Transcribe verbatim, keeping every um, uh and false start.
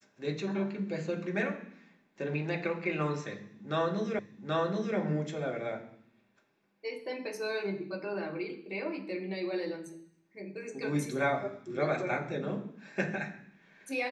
De hecho, creo que empezó el primero, termina creo que el once. No, no dura, no, no dura mucho, la verdad. Esta empezó el veinticuatro de abril, creo, y termina igual el once. Entonces creo Uy, que sí, dura, dura bastante, ¿no? Sí,